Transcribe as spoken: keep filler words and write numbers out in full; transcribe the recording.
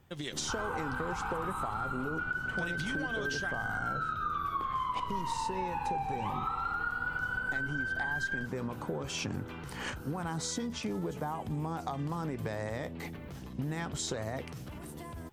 So in verse thirty-five, Luke twenty-two, thirty-five, he said to them, and he's asking them a question. When I sent you without mo- a money bag, knapsack,